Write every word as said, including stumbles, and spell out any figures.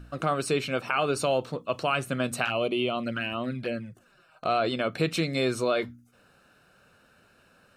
a conversation of how this all pl- applies to mentality on the mound. And, uh, you know, pitching is like